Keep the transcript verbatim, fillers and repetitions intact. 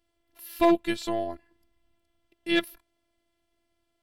focus on. If